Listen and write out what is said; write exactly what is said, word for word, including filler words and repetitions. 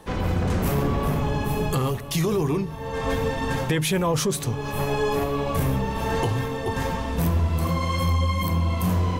কি হলো অরুণ? দেবসেনা অসুস্থ।